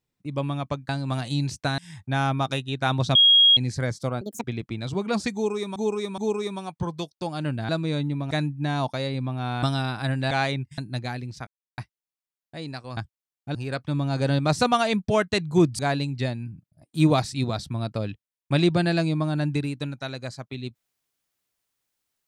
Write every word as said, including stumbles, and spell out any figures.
ibang mga pagkang mga instant na makikita mo sa Chinese restaurant sa Pilipinas. Wag lang siguro yung siguro yung siguro yung mga produktong ano na, alam mo yon, yung mga canned na o kaya yung mga mga ano na kain nagaling sa ah, ay nako. Ang hirap ng mga ganun. Basta mga imported goods galing diyan, iwas iwas mga tol. Maliban na lang yung mga nandirito na talaga sa Pilipinas.